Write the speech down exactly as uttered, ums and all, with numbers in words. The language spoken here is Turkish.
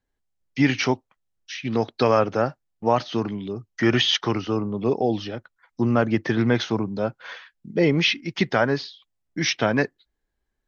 birçok noktalarda VAR zorunluluğu, görüş skoru zorunluluğu olacak. Bunlar getirilmek zorunda. Neymiş? İki tane, üç tane